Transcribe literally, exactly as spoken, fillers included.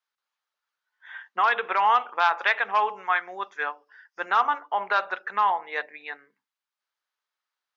Nei de brân waard rekken holden mei moardwil, benammen omdat der knallen heard wienen.